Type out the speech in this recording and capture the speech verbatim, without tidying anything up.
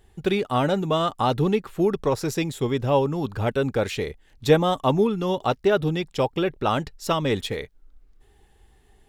મંત્રી આણંદમાં આધુનિક ફૂડ પ્રોસેસિંગ સુવિધાઓનું ઉદ્ઘાટન કરશે જેમાં અમૂલનો અત્યાધુનિક ચોકલેટ પ્લાન્ટ સામેલ છે.